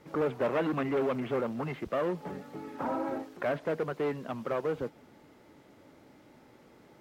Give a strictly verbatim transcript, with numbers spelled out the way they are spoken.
De Ràdio Manlleu, emissora municipal, que ha estat emetent en proves a